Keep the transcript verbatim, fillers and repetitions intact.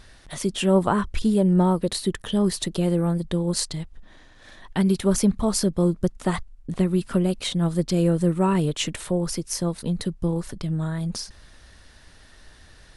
As he drove up, he and Margaret stood close together on the doorstep, and it was impossible but that the recollection of the day of the riot should force itself into both their minds.